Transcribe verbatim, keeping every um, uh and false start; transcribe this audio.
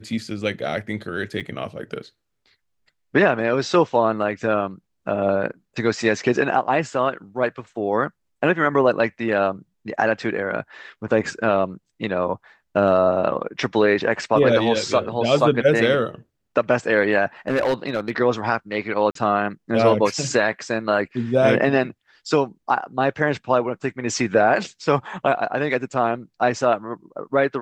Batista's like acting career taking off like this. But yeah, man, it was so fun, like to um, uh to go see as kids, and I, I saw it right before. I don't know if you remember, like like the um the Attitude Era with like um you know uh Triple H, X-Pac, like Yeah, the whole yeah, su yeah. the whole That was the sucker best thing, era. the best era, yeah. And the old, you know, the girls were half naked all the time. It was all about Facts. sex and like, and, and Exactly. then so I, my parents probably wouldn't take me to see that. So I, I think at the time I saw it r- right at the